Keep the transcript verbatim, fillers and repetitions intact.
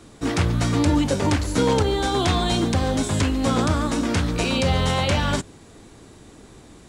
Muita kutsuja loin tanssimaan.